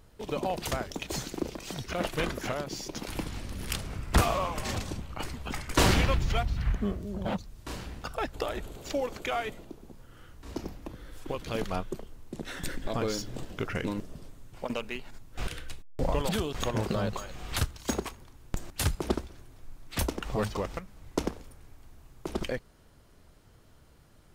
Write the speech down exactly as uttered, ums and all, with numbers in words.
Oh, they're all back. Flash mid fast. Oh, oh you're not fast. Oh. I died. Fourth guy. Well played, man. Nice. Good trade. Mm. One dot B. Wow. Go long. Go long. Nice. Where's the weapon?